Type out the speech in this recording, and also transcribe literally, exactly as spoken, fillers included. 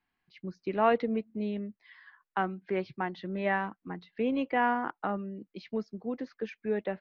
Ich muss die Leute mitnehmen, ähm, vielleicht manche mehr, manche weniger. Ähm, ich muss ein gutes Gespür dafür